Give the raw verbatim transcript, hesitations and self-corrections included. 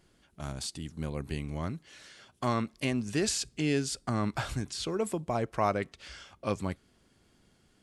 uh, Steve Miller being one. Um, and this is um, it's sort of a byproduct of my